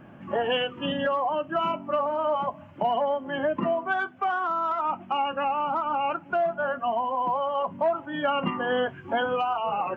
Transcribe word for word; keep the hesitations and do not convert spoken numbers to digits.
Dios yo prometo de pagarte de no olvidarte en la